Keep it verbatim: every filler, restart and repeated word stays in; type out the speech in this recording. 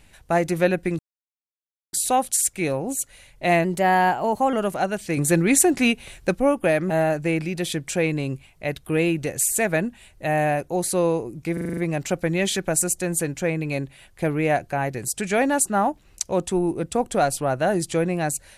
by developing soft skills and uh, a whole lot of other things. And recently, the program, uh, their leadership training at grade seven, uh, also giving entrepreneurship assistance and training and career guidance. To join us now, or to talk to us rather, is joining us